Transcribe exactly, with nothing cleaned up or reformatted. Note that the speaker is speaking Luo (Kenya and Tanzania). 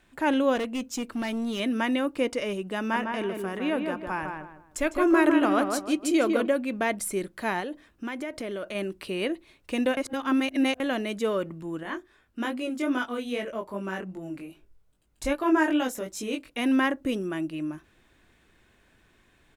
kaluwore gi chik manyien mane oket e higa mar eluf ariyo gi apar. Teko mar loch itiyo godo gi bad sirkal ma jatelo en ker, kendo ne elo ne jood bura ma gin joma oyier oko mar bunge. Teko mar loso chik en mar piny mangima.